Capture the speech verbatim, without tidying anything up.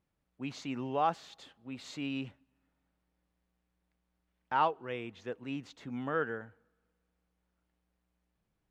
We see lust, we see outrage that leads to murder.